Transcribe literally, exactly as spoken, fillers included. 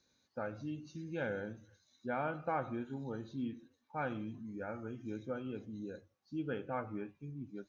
陕西清涧人，延安大学中文系汉语语言文学专业毕业，西北大学经济学